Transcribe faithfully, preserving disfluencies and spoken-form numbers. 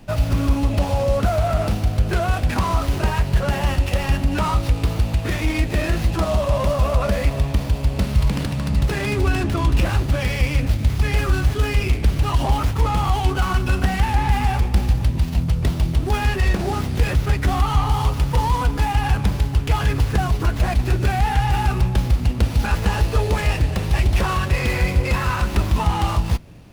The Blue Order, the Combat Clan cannot be destroyed. They went on campaign fearlessly, the Horde growled under them. When it was difficult for them, God himself protected them. Fast as the wind and cunning as the fall.